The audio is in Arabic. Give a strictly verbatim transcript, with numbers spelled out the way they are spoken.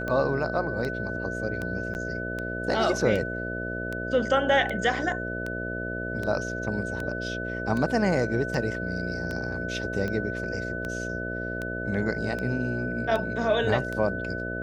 قالوا لا لغايه ما تهزري هم ازاي. اه ثاني اوكي. سؤال. سلطان ده اتزحلق. لا سلطان ما زحلقش. عامة هي اجابتها رخمة يعني مش هتعجبك في الاخر بس نج- يعني طب هقول لك، نهاف فن كده.